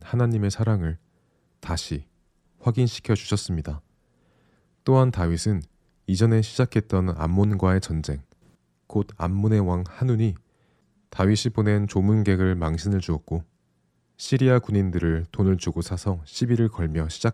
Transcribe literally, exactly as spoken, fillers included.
하나님의 사랑을 다시 확인시켜 주셨습니다. 또한 다윗은 이전에 시작했던 암몬과의 전쟁, 곧 암몬의 왕 한운이 다윗이 보낸 조문객을 망신을 주었고 시리아 군인들을 돈을 주고 사서 시비를 걸며 시작